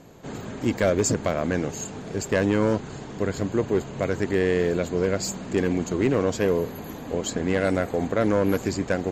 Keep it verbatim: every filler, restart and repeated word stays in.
y cada vez se paga menos. Este año, por ejemplo, pues parece que las bodegas tienen mucho vino, no sé, o, o se niegan a comprar, no necesitan